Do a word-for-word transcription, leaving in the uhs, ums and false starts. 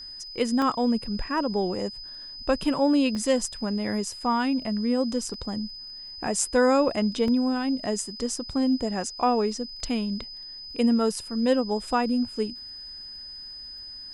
is not only compatible with, but can only exist when there is fine and real discipline, as thorough and genuine as the discipline that has always obtained in the most formidable fighting fleet.